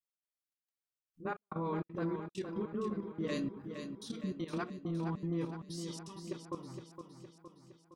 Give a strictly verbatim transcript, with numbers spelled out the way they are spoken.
La parole est à Monsieur Bruno Millienne, pour soutenir l'amendement numéro six cent quatre-vingts.